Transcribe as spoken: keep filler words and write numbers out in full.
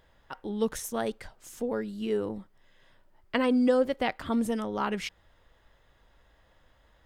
looks like for you. And I know that that comes in a lot of sh-